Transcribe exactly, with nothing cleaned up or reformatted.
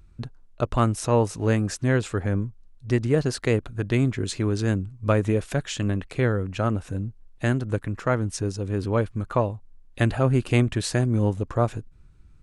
upon Saul's laying snares for him, did yet escape the dangers he was in by the affection and care of Jonathan, and the contrivances of his wife Michal, and how he came to Samuel the prophet.